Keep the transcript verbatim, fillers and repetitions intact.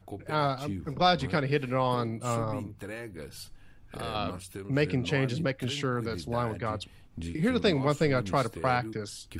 Uh, I'm glad you kind of hit it on um, uh, making changes, making sure that's in line with God's. Here's the thing, one thing I try to practice